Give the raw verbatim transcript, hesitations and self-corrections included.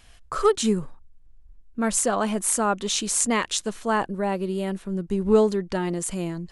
Could you?" Marcella had sobbed as she snatched the flat and raggedy end from the bewildered Dinah's hand.